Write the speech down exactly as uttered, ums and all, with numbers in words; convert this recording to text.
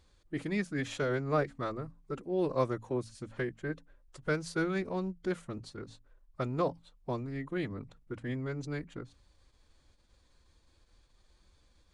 We can easily show in like manner that all other causes of hatred depend solely on differences, and not on the agreement between men's natures.